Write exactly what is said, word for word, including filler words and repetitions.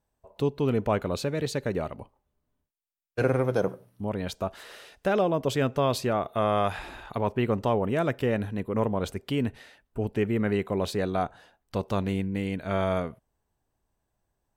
Tuttuilin paikalla Severi sekä Jarmo. Terve, terve. Morjesta. Täällä ollaan tosiaan taas ja äh, about viikon tauon jälkeen, niin kuin normaalistikin. Puhuttiin viime viikolla siellä tota niin, niin, äh,